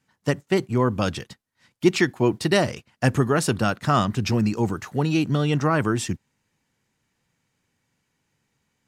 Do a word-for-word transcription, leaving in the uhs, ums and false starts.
that fit your budget. Get your quote today at Progressive dot com to join the over twenty-eight million drivers who